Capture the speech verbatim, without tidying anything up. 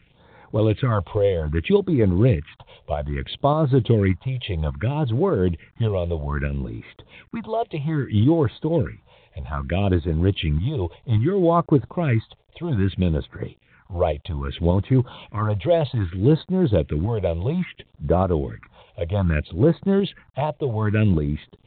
Well, it's our prayer that you'll be enriched by the expository teaching of God's Word here on The Word Unleashed. We'd love to hear your story and how God is enriching you in your walk with Christ through this ministry. Write to us, won't you? Our address is listeners at the word unleashed dot org. Again, that's listeners at the word unleashed